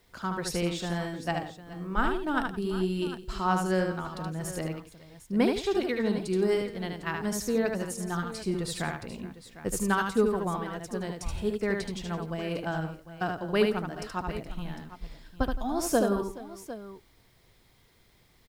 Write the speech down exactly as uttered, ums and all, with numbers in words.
conversation that might not be positive and optimistic, make sure that you're going to do it in an atmosphere that's not too distracting. It's not too overwhelming. That's going to take their attention away of uh, away from the topic at hand. But also,